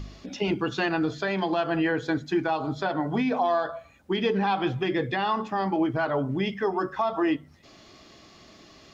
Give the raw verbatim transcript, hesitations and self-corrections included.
eighteen percent in the same eleven years since two thousand seven. We are, we didn't have as big a downturn, but we've had a weaker recovery.